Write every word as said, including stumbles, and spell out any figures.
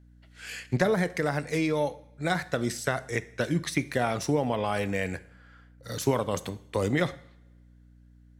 Niin tällä hetkellähän ei ole nähtävissä, että yksikään suomalainen suoratoistotoimija